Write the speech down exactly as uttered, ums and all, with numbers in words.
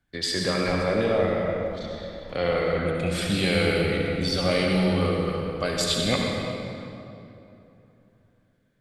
Et ces dernières années, là, euh, le conflit euh, israélo-palestinien.